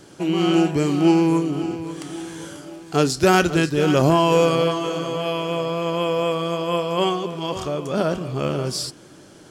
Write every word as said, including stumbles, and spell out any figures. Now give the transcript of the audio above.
مو بمون از درد دلها ما خبر هست.